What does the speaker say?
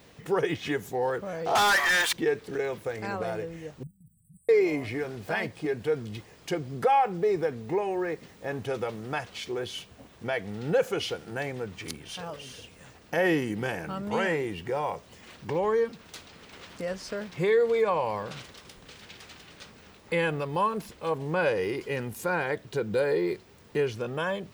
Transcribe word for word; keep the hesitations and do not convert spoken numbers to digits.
Praise you for it. Praise I just get thrilled thinking Hallelujah. About it. Praise you and thank you. To, to God be the glory and to the matchless, magnificent name of Jesus. Hallelujah. Amen. Amen. Praise God. Gloria? Yes, sir? Here we are in the month of May. In fact, today is the nineteenth.